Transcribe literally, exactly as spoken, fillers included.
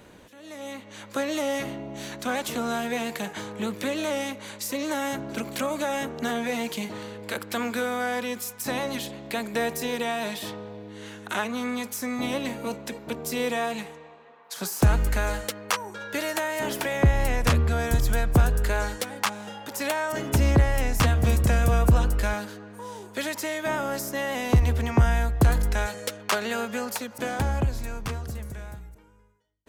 Были два человека, любили сильно друг друга навеки. Как там говорится, ценишь, когда теряешь. Они не ценили, вот и потеряли. Свысока передаешь привет, я говорю тебе пока. Потерял интерес, я витаю в облаках. Вижу тебя во сне, не понимаю, как так. Полюбил тебя, разлюбил тебя.